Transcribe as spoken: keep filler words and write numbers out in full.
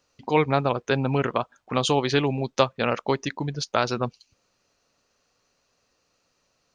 kolm nädalat enne mõrva, kuna soovis elu muuta ja narkootikumidest pääseda.